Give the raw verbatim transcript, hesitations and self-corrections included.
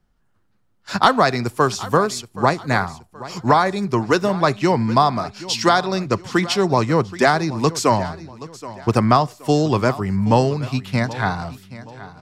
I'm writing the first verse right now, riding the rhythm like your mama, straddling the preacher while your daddy looks on, with a mouth full of every moan he can't have.